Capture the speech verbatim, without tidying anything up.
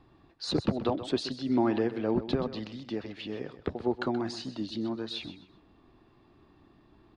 Cependant, ce sédiment élève la hauteur des lits des rivières, provoquant ainsi des inondations.